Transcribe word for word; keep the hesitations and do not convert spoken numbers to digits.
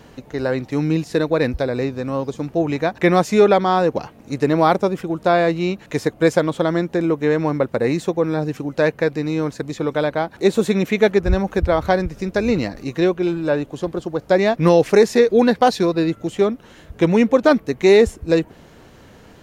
que la veintiún mil cuarenta, la ley de nueva educación pública, que no ha sido la más adecuada. Y tenemos hartas dificultades allí que se expresan no solamente en lo que vemos en Valparaíso con las dificultades que ha tenido el servicio local acá. Eso significa que tenemos que trabajar en distintas líneas y creo que la discusión presupuestaria nos ofrece un espacio de discusión que es muy importante, que es la discusión